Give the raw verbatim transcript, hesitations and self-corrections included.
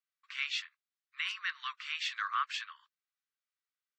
Location. Name and location are optional.